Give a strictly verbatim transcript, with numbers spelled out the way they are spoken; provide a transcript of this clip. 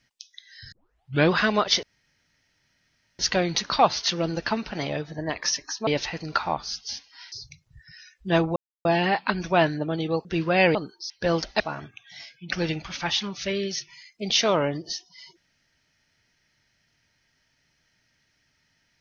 Know how much it's going to cost to run the company over the next six months of hidden costs. Know where and when the money will be where it wants. Build a plan, including professional fees, insurance,